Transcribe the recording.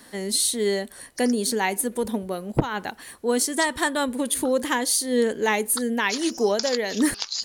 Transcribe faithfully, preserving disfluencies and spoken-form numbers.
是跟你是来自不同文化的，我实在判断不出他是来自哪一国的人。